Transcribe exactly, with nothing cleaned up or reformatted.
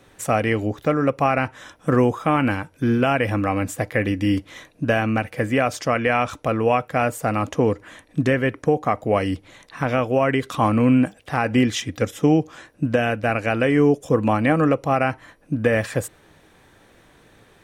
ساري غوښتلو لپاره روښانه لارې هم رامنځته کړې دي. د مرکزی استرالیا خپلواک سناتور ډیوډ پوکاک وايي هغه غواړي قانون تعدیل شي ترڅو د درغلیو قربانیانو لپاره د